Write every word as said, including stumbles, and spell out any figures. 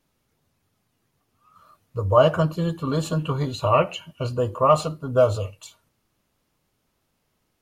The boy continued to listen to his heart as they crossed the desert.